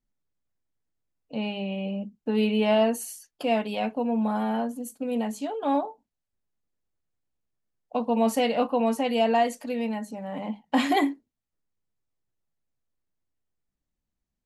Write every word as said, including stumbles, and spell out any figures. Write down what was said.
Eh, ¿tú dirías que habría como más discriminación, no? ¿O cómo ser, o cómo sería la discriminación? A ver.